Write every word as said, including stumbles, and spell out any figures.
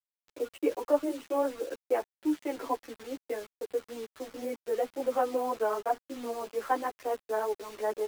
Et puis, encore une chose qui a touché le grand public, c'est que vous vous souvenez de l'effondrement d'un bâtiment du Rana Plaza au Bangladesh